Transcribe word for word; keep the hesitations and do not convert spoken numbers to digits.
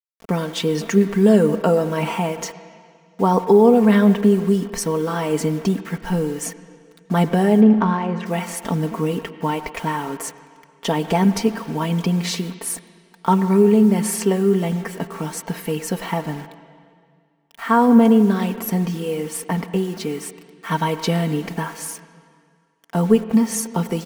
Branches droop low o'er my head, while all around me weeps or lies in deep repose. My burning eyes rest on the great white clouds, gigantic winding sheets, unrolling their slow length across the face of heaven. How many nights and years and ages have I journeyed thus, a witness of the